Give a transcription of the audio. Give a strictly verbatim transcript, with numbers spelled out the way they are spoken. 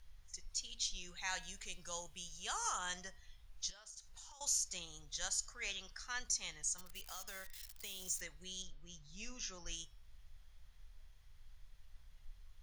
to teach you how you can go beyond just posting, just creating content, and some of the other things that we we usually